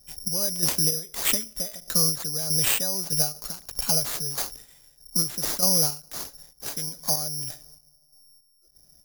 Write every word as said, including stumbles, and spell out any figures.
Wordless lyrics shape their echoes around the shells of our cracked palaces. Rufus songlarks sing on.